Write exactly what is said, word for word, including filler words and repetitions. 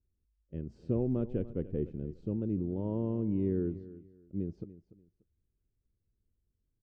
and so much expectation and so many long years. I mean, so,